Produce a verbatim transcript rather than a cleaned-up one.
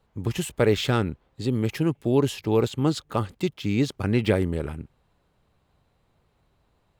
بہٕ چھس پریشان ز مےٚ چھنہٕ پورٕ سٹورس منٛز کانٛہہ تہ چیز پننہ جایہ میلان۔